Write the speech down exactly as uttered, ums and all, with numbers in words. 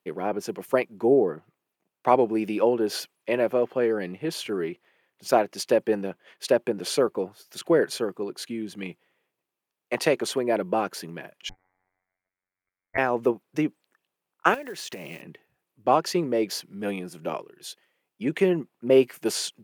Robinson, but Frank Gore, probably the oldest N F L player in history, decided to step in the step in the circle, the squared circle, excuse me, and take a swing at a boxing match. Now, the the I understand boxing makes millions of dollars. You can make the